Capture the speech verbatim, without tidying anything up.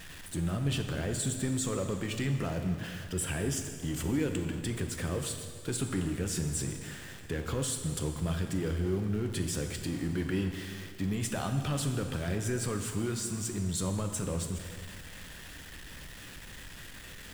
Das dynamische Preissystem soll aber bestehen bleiben. Das heißt, je früher du die Tickets kaufst, desto billiger sind sie. Der Kostendruck mache die Erhöhung nötig, sagt die ÖBB. Die nächste Anpassung der Preise soll frühestens im Sommer zweitausend